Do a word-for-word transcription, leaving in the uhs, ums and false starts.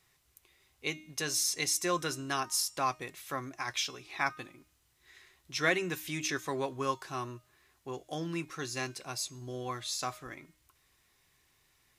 it does it still does not stop it from actually happening. Dreading the future for what will come will only present us more suffering.